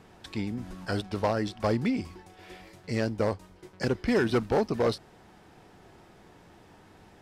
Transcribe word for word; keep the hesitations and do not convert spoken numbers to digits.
scheme as devised by me. And uh, it appears that both of us